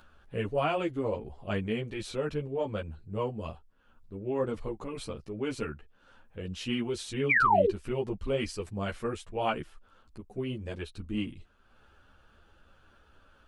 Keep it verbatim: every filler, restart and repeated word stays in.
A while ago I named a certain woman, Noma, the ward of Hokosa, the wizard, and she was sealed to me to fill the place of my first wife, the queen that is to be.